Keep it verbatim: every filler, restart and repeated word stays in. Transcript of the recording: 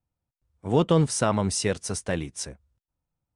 Вот он в самом сердце столицы.